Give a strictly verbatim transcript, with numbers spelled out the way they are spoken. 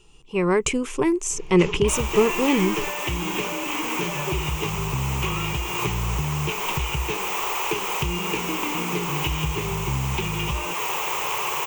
Here are two flints and a piece of burnt linen.